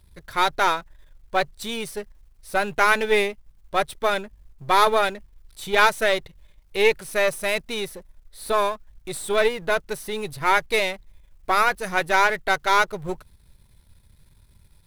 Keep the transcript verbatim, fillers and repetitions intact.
खाता पच्चीस, सन्तानबे, पचपन, बावन, छियासठि, एक सए सैंतीस सँ ईश्वरीदत्त सिंह झाकेँ पाँच हजार टकाक भुगतान